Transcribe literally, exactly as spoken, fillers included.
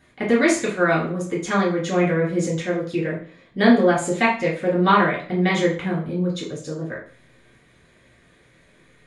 At the risk of her own was the telling rejoinder of his interlocutor, none the less effective for the moderate and measured tone in which it was delivered.